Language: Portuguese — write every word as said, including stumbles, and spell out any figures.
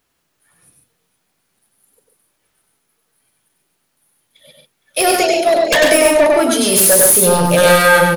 Eu tenho, eu tenho um pouco disso, assim. É,